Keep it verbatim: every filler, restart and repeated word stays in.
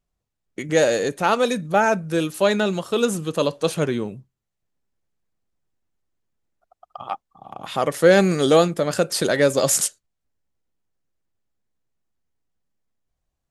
جا- اتعملت بعد الفاينل ما خلص ب تلتاشر يوم. ع- حرفيا لو انت ما خدتش الاجازة اصلا.